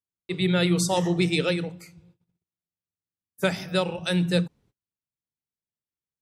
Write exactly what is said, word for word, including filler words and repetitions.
بما يصاب به غيرك، فاحذر أن تكون